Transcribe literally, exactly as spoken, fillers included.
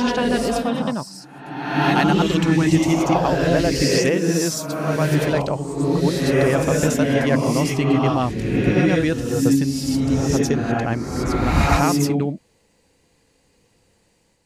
gestaltet ist von Herinox. Eine andere Tonalität, die auch relativ selten ist, weil sie vielleicht auch aufgrund der verbesserten Diagnostik immer geringer wird. Das sind die Patienten mit einem sogenannten Karzinom